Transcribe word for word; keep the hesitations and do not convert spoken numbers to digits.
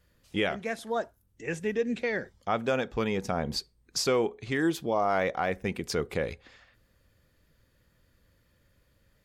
Yeah. And guess what? Disney didn't care. I've done it plenty of times. So here's why I think it's okay.